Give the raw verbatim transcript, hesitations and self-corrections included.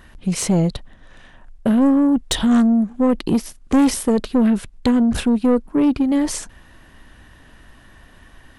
He said, "O tongue, what is this that you have done through your greediness?"